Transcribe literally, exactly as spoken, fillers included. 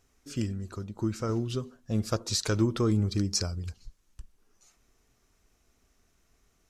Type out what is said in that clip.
Il filmico di cui fa uso è infatti scaduto o inutilizzabile.